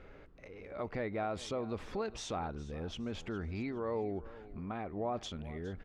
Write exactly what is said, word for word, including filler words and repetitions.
Okay, guys, so the flip side of this, Mister Hero Matt Watson here,